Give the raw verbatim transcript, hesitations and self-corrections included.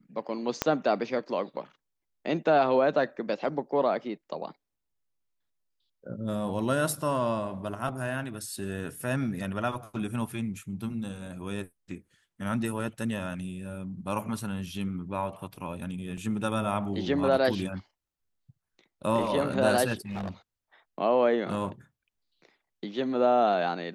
بكون مستمتع بشكل اكبر. انت هواياتك بتحب الكوره اكيد طبعا. أه والله يا اسطى، بلعبها يعني، بس آه، فاهم يعني، بلعبها كل فين وفين، مش من ضمن آه، هواياتي. يعني عندي هوايات تانية يعني، آه، بروح مثلا الجيم، بقعد فترة يعني، الجيم ده بلعبه الجيم ده على طول العشق. يعني. الجيم اه ده ده العشق. اساسي يعني. اه ايوه. اه. الجيم ده يعني